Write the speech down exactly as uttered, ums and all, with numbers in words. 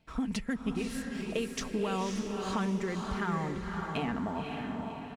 underneath a twelve hundred pound animal.